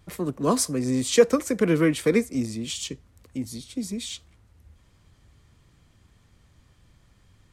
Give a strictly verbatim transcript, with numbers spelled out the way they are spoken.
Falando, nossa, mas existia tantos temperos verdes diferentes? Existe. Existe, existe.